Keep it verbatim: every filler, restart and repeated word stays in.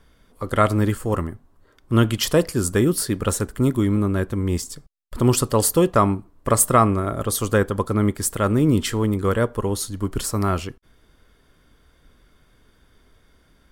аграрной реформе. Многие читатели сдаются и бросают книгу именно на этом месте. Потому что Толстой там пространно рассуждает об экономике страны, ничего не говоря про судьбу персонажей.